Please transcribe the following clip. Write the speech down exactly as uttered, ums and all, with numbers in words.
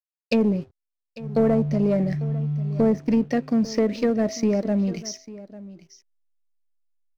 L. Obra italiana. Coescrita con Sergio García Ramírez.